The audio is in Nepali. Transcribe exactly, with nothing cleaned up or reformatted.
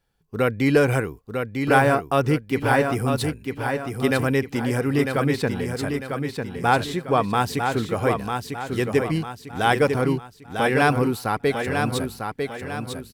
र डिलरहरू र प्रायः अधिक किफायती हुन्छन् किनभने तिनीहरूले कमिसन लिन्छन्, वार्षिक वा मासिक शुल्क होइन। यद्यपि, लागतहरू परिणामहरू सापेक्ष हुन्छन्।